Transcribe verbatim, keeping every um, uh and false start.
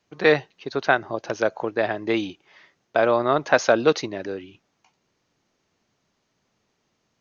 ده که تو تنها تذکر دهنده‌ای، بر آنان تسلطی نداری.